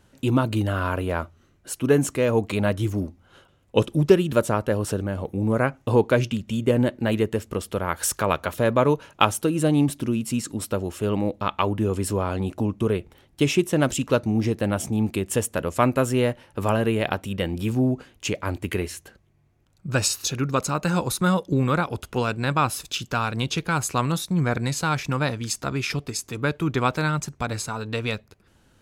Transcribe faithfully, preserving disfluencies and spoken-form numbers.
Imaginária, studentského kina divů. Od úterý dvacátého sedmého února ho každý týden najdete v prostorách Skala Café Baru a stojí za ním studující z Ústavu filmu a audiovizuální kultury. Těšit se například můžete na snímky Cesta do fantazie, Valerie a týden divů či Antikrist. Ve středu dvacátého osmého února odpoledne vás v čítárně čeká slavnostní vernisáž nové výstavy Šoty z Tibetu devatenáct set padesát devět.